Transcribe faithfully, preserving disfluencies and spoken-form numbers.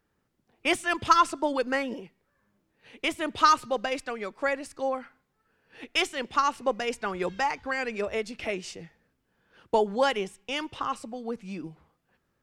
It's impossible with man. It's impossible based on your credit score. It's impossible based on your background and your education. But what is impossible with you